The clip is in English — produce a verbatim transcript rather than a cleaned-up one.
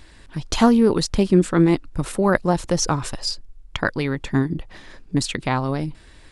I tell you it was taken from it before it left this office, tartly returned Mister Galloway.